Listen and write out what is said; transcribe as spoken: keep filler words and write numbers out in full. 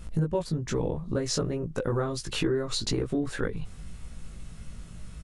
In the bottom drawer lay something that aroused the curiosity of all three.